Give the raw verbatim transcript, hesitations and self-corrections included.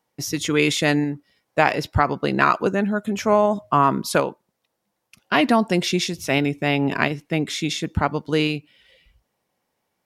a situation that is probably not within her control. Um, so I don't think she should say anything. I think she should probably